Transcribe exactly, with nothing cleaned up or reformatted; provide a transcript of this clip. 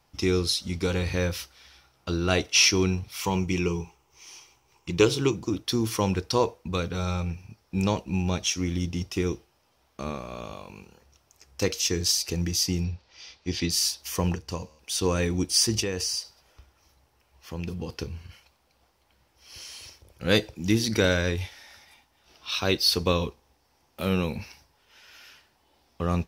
details, you gotta have a light shown from below. It does look good too from the top, but um, not much really detailed um, textures can be seen if it's from the top. So I would suggest from the bottom. Right, this guy hides about, I don't know, around